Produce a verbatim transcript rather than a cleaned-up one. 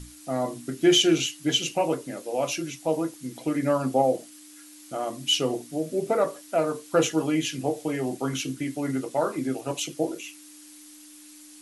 Um, but this is this is public now. The lawsuit is public, including our involvement. Um, so we'll, we'll put up our press release, and hopefully it will bring some people into the party that'll help support us.